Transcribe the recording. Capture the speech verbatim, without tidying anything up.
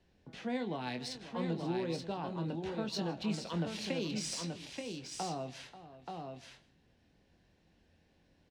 prayer lives prayer on the glory of God, on, on the, the person of, God, of Jesus, on the, on the face, on the face of, of